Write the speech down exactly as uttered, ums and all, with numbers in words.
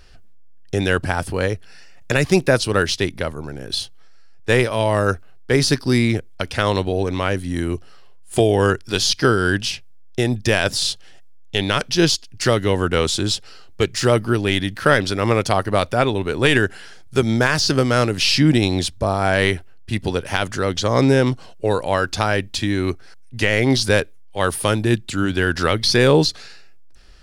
in their pathway. And I think that's what our state government is. They are basically accountable, in my view, for the scourge in deaths, and not just drug overdoses, but drug-related crimes. And I'm going to talk about that a little bit later. The massive amount of shootings by people that have drugs on them or are tied to gangs that are funded through their drug sales.